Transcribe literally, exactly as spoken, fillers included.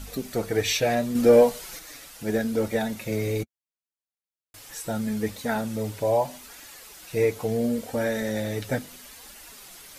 tutto crescendo, vedendo che anche stanno invecchiando un po', che comunque il tempo